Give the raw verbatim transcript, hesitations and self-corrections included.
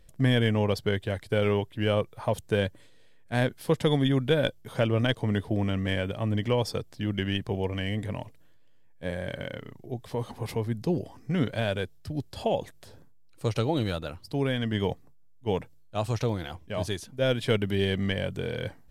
med i några spökjakter och vi har haft det. Eh, första gången vi gjorde själva den här kommunikationen med anden i glaset gjorde vi på vår egen kanal. Eh, och vad, vad sa vi då? Nu är det totalt. Första gången vi hade det. Stora Eneby gård. Ja, första gången ja. ja. Precis. Där körde vi med... Eh,